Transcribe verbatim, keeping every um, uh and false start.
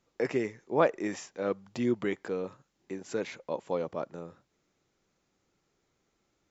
Okay, what is a deal breaker in search of for your partner?